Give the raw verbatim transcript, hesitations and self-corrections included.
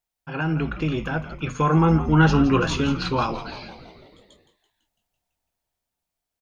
De gran ductilitat i formen unes ondulacions suaus.